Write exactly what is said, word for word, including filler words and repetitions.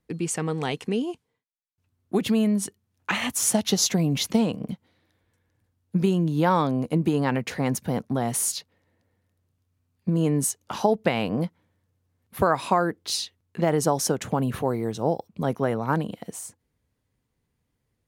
It would be someone like me. Which means that's such a strange thing. Being young and being on a transplant list means hoping for a heart that is also twenty-four years old, like Leilani is.